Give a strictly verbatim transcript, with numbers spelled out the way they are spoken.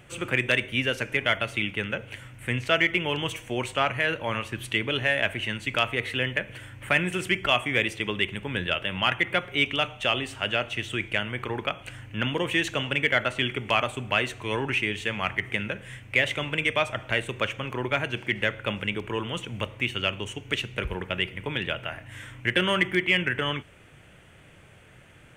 में खरीदारी की जा सकती है टाटा स्टील के अंदर। फिनस्टार रेटिंग ऑलमोस्ट फोर स्टार है, ऑनरशिप स्टेबल है, एफिशिएंसी काफ़ी एक्सीलेंट है, फाइनेंशियल्स भी काफ़ी वेरी स्टेबल देखने को मिल जाते हैं। मार्केट कैप एक लाख चालीस हज़ार छः सौ इक्यानवे करोड़ का, नंबर ऑफ शेयर्स कंपनी के टाटा स्टील के बारह सौ बाईस करोड़ शेयर्स है मार्केट के अंदर, कैश कंपनी के पास अट्ठाईस सौ पचपन करोड़ का है, जबकि डेप्ट कंपनी के ऊपर ऑलमोस्ट बत्तीस हज़ार दो सौ पचहत्तर करोड़ का देखने को मिल जाता है। Return on equity and return on